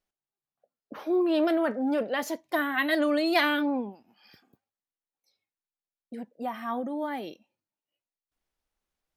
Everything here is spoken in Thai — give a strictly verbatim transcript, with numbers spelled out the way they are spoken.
พรุ่งนี้มันวันหยุดราชการน่ะ รู้หรือยัง? หยุดยาวด้วย